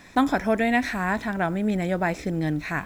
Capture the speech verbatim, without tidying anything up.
ต้องขอโทษด้วยนะคะทางเราไม่มีนโยบายคืนเงินค่ะ